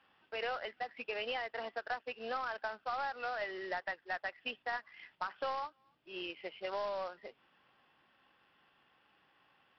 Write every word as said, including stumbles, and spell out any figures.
pero el taxi que venía detrás de esa Traffic no alcanzó a verlo, el, la, la taxista pasó y se llevó... Se,